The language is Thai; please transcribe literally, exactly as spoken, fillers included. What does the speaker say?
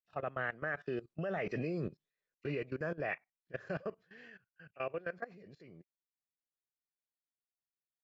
ทรมานมากคือเมื่อไหร่จะนิ่งเปลี่ยนอยู่นั่นแหละนะครับเพราะฉะนั้นถ้าเห็นสิ่ง